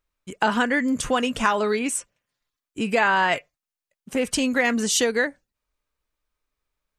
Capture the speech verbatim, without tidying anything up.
one hundred twenty calories. You got fifteen grams of sugar.